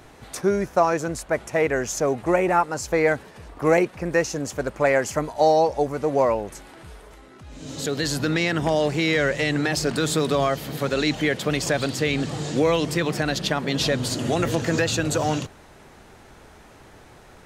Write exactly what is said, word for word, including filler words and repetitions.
two thousand spectators, so great atmosphere, great conditions for the players from all over the world. So this is the main hall here in Messe Dusseldorf for the Leap Year twenty seventeen World Table Tennis Championships. Wonderful conditions on